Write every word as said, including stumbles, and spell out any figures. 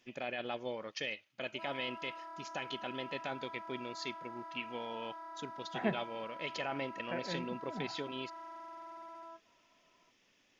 entrare al lavoro, cioè praticamente ti stanchi talmente tanto che poi non sei produttivo sul posto di lavoro e chiaramente non Eh, essendo un eh, professionista